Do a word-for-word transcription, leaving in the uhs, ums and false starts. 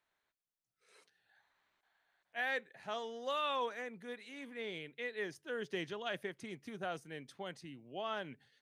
And hello and good evening. It is Thursday, July fifteenth, two thousand twenty-one.